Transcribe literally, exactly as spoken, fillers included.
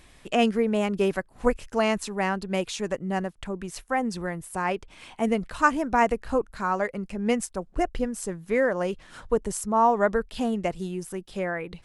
The angry man gave a quick glance around to make sure that none of Toby's friends were in sight, and then caught him by the coat collar and commenced to whip him severely with the small rubber cane that he usually carried.